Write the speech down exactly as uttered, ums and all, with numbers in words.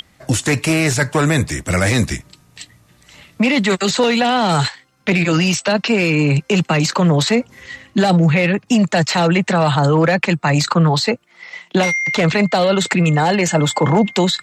¿Usted qué es actualmente para la gente? Mire, yo soy la periodista que el país conoce, la mujer intachable y trabajadora que el país conoce, la que ha enfrentado a los criminales, a los corruptos,